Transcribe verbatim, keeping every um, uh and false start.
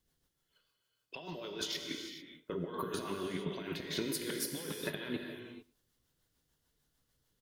Palm oil is cheap, but workers on illegal plantations get exploited and